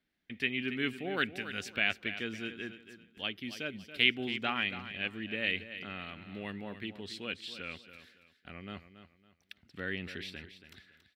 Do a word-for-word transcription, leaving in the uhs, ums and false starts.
continue to move forward to this path because, it, it, like you said, cable's dying every day. Um, more and more people switch, so I don't know. It's very interesting.